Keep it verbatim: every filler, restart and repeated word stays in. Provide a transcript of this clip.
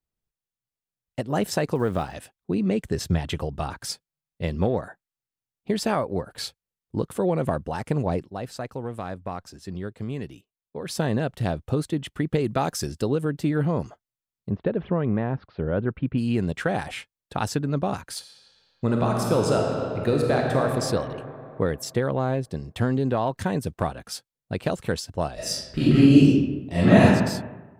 At Lifecycle Revive, we make this magical box and more. Here's how it works. Look for one of our black and white Lifecycle Revive boxes in your community, or sign up to have postage prepaid boxes delivered to your home. Instead of throwing masks or other P P E in the trash, toss it in the box. When a box fills up, it goes back to our facility, where it's sterilized and turned into all kinds of products, like healthcare supplies, P P E, and masks.